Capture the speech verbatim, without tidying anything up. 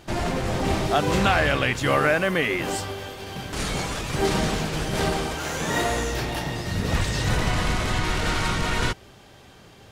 Annihilate your enemies!